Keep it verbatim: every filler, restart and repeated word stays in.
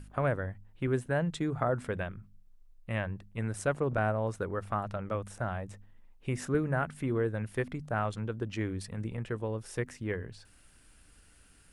However, he was then too hard for them, and, in the several battles that were fought on both sides, he slew not fewer than fifty thousand of the Jews in the interval of six years.